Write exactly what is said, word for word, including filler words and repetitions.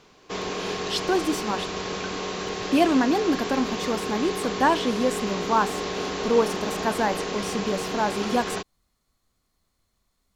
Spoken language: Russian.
Что здесь важно? Первый момент, на котором хочу остановиться, даже если вас просят рассказать о себе с фразой «я,